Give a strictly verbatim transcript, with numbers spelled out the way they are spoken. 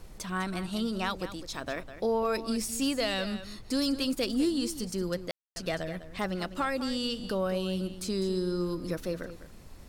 time and hanging out with each other, or you see them doing things that you used to do with them together, having a party, going to your favorite